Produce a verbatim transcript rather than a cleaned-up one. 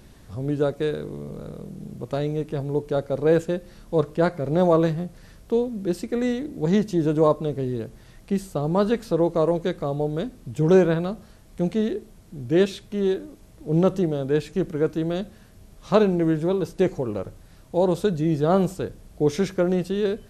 हम भी जाके बताएंगे कि हम लोग क्या कर रहे थे और क्या करने वाले हैं। तो बेसिकली वही चीज़ है जो आपने कही है कि सामाजिक सरोकारों के कामों में जुड़े रहना, क्योंकि देश की उन्नति में, देश की प्रगति में हर इंडिविजुअल स्टेक होल्डर है और उसे जी जान से कोशिश करनी चाहिए